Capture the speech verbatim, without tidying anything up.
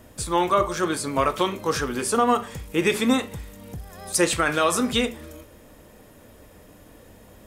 on K koşabilirsin, maraton koşabilirsin ama hedefini seçmen lazım ki